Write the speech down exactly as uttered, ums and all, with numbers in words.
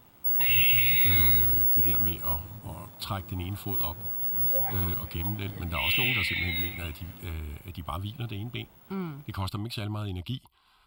øh, det der med at, at trække den ene fod op øh, og gemme den. Men der er også nogen, der simpelthen mener, at de, øh, at de bare hviler det ene ben. Mm. Det koster dem ikke særlig meget energi.